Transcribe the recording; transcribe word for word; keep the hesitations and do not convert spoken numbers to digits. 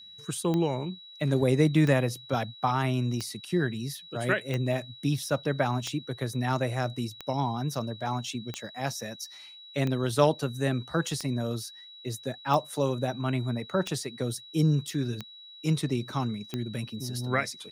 for so long. And the way they do that is by buying these securities, right? right? And that beefs up their balance sheet because now they have these bonds on their balance sheet, which are assets. And the result of them purchasing those is the outflow of that money when they purchase it goes into the into the economy through the banking system. Right. Basically.